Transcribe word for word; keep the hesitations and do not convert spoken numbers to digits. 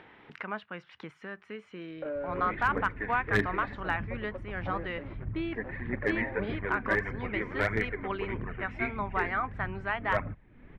Comment je pourrais expliquer ça? Tu sais, c'est... Euh, on entend parfois, quand on marche sur la rue, là, tu sais, un genre de bip, bip, bip, en continu. Mais ça, c'est pour les personnes non-voyantes. Ça nous aide à